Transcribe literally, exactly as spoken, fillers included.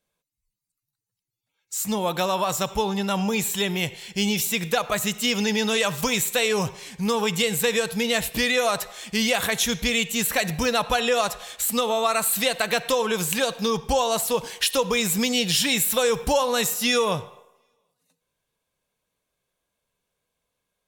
Снова голова заполнена мыслями, и не всегда позитивными, но я выстою. Новый день зовет меня вперед, и я хочу перейти с ходьбы на полет. С нового рассвета готовлю взлетную полосу, чтобы изменить жизнь свою полностью.